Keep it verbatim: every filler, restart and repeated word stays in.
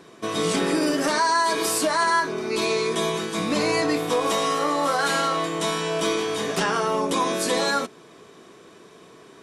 You could hide beside me, maybe for a while, and I won't tell.